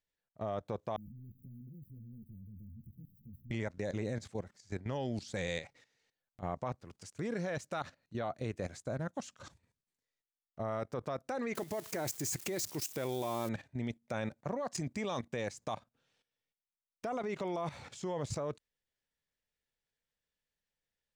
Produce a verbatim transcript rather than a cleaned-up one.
ää, tota, miljardia, eli ensi vuodeksi se nousee. Ää, pahoittelut tästä virheestä ja ei tehdä sitä enää koskaan. Ää, tota, tämän viikon podcastissa keskustellaan nimittäin Ruotsin tilanteesta. Tällä viikolla Suomessa on